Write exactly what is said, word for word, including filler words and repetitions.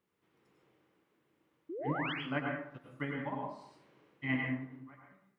Select the frame box and